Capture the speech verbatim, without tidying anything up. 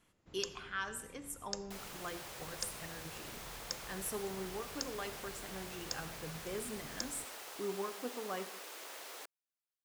it has its own life force energy. And so when we work with the life force energy of the business, we work with the life